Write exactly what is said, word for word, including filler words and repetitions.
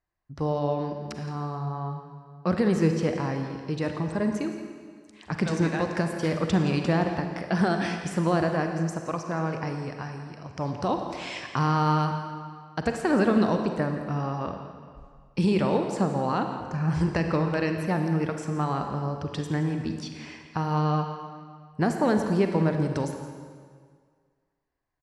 bo uh, organizujete aj há er konferenciu. A keďže sme v podcaste Očami há er, tak uh, by som bola rada, ak by sme sa porozprávali aj, aj o tomto. A, a tak sa vás rovno opýtam. Uh, Hero sa volá tá, tá konferencia. Minulý rok som mala uh, tú česť na nej byť. Uh, na Slovensku je pomerne dosť